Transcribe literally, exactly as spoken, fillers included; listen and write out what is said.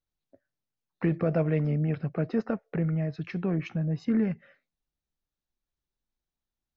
При подавлении мирных протестов применяется чудовищное насилие